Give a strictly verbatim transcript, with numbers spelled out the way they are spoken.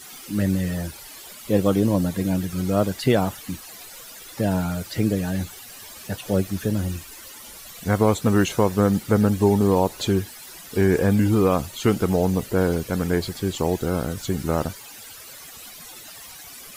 Men øh, jeg vil godt indrømme, at dengang det blev lørdag til aften, der tænker jeg, jeg tror ikke, vi finder hende. Jeg var også nervøs for, hvad, hvad man vågnede op til øh, af nyheder søndag morgen, da, da man lagde sig til at sove der sent lørdag.